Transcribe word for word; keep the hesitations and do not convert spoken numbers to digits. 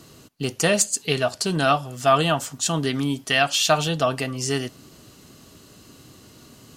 Les tests et leur teneur varient en fonction des militaires chargés d'organiser les tests.